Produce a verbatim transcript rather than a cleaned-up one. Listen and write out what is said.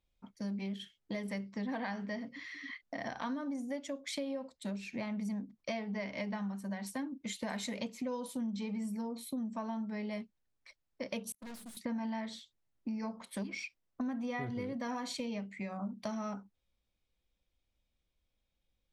yaptığı bir lezzettir herhalde. Ee, ama bizde çok şey yoktur. Yani bizim evde evden bahsedersem işte aşırı etli olsun, cevizli olsun falan böyle e, ekstra süslemeler yoktur. Ama Hı hı. diğerleri daha şey yapıyor. Daha